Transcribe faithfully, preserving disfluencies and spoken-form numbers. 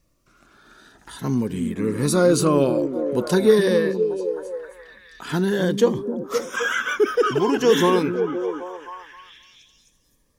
파란머리를 회사에서 못하게 하네죠? 모르죠. 저는